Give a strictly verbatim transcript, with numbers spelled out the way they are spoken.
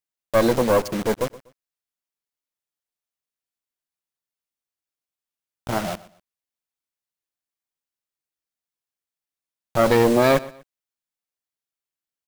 पहले तो बहुत सुनते थे। हाँ, अरे मैं